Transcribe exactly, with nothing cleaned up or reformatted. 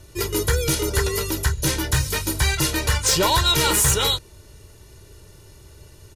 Joga maçã.